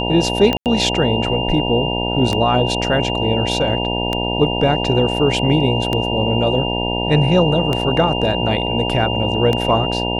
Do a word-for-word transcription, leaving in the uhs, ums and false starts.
It is fatally strange when people, whose lives tragically intersect, look back to their first meetings with one another, and Hale never forgot that night in the cabin of the Red Fox.